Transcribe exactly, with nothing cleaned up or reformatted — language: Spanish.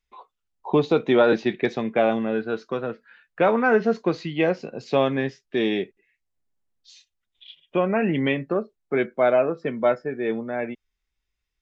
Justo te iba a decir que son cada una de esas cosas. Cada una de esas cosillas son este, son alimentos preparados en base de una harina